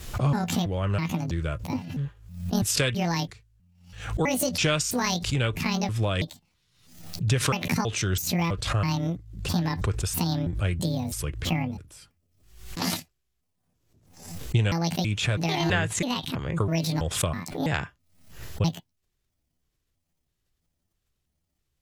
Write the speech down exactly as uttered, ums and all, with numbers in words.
Oh, okay, well, I'm not, not going to do that. Then. Instead, you're like, or is it just like, you know, kind of like different cultures throughout time came up with the same ideas, like pyramids. You know, like they each had their own That's original thought. Yeah. Like,